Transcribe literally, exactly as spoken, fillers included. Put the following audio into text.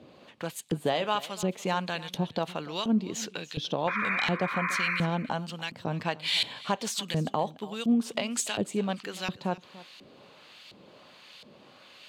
Du hast selber vor sechs Jahren deine Tochter verloren, die ist äh, gestorben im Alter von zehn Jahren an so einer Krankheit. Hattest du denn auch Berührungsängste, als jemand gesagt hat,